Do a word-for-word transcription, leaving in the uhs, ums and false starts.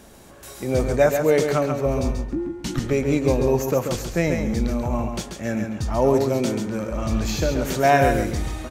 You know, because that's where it comes from, big ego and low self-esteem, you know, um, and I always learned to, um, to shun the flattery.